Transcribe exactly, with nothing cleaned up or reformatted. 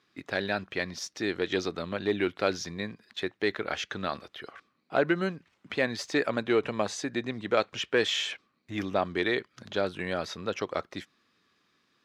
İtalyan piyanisti ve caz adamı Lelio Lutalzi'nin Chet Baker aşkını anlatıyor. Albümün piyanisti Amedeo Tomassi dediğim gibi altmış beş yıldan beri caz dünyasında çok aktif